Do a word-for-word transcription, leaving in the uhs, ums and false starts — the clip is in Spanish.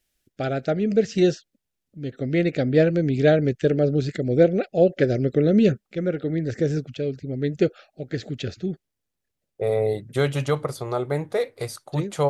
para también ver si es, me conviene cambiarme, migrar, meter más música moderna o quedarme con la mía. ¿Qué me recomiendas? ¿Qué has escuchado últimamente o qué escuchas tú? Eh, yo, yo, yo personalmente ¿Sí? escucho